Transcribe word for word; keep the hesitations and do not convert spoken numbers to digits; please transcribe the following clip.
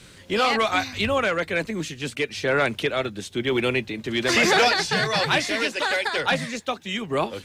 You know, yep. I, you know what I reckon? I think we should just get Shara and Kit out of the studio. We don't need to interview them. She's not Shara. I should just the character. I should just talk to you, bro. Okay.